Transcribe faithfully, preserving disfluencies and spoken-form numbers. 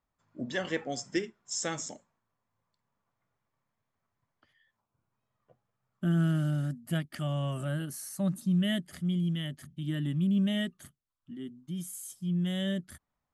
Ou bien réponse D, cinq cents. Euh, d'accord. Centimètre, millimètre égale le millimètre, le décimètre